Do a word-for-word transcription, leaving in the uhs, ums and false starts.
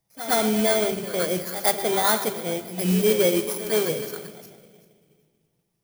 calm known for its ecological and midway fluid.